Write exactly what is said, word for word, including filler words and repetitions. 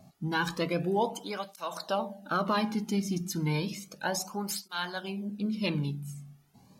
Nach der Geburt ihrer Tochter arbeitete sie zunächst als Kunstmalerin in Chemnitz.